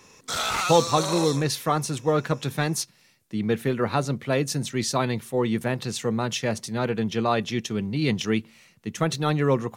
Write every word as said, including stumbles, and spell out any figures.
Paul Pogba will miss France's World Cup defence. The midfielder hasn't played since re-signing for Juventus from Manchester United in July due to a knee injury. The twenty-nine-year-old